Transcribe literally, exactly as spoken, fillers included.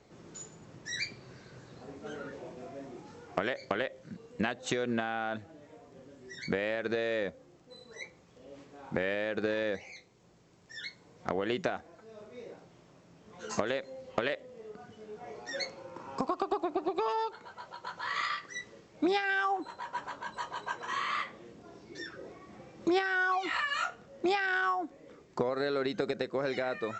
Ole, ole. Nacional. Verde. Verde. Abuelita. Ole, ole. Miau. Miau. Miau. Corre, lorito, que te coge el gato.